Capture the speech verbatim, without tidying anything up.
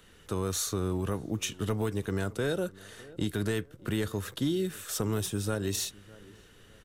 с работниками АТР, и когда я приехал в Киев, со мной связались